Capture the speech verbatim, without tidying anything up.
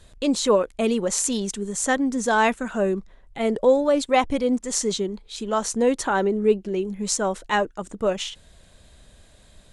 In short, Ellie was seized with a sudden desire for home, and always rapid in decision, she lost no time in wriggling herself out of the bush.